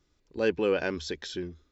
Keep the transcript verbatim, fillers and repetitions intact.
Lay blue at M six soon.